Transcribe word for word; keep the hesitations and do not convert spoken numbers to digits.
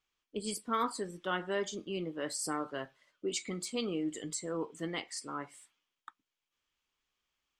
It is part of the Divergent Universe saga, which continued until "The Next Life".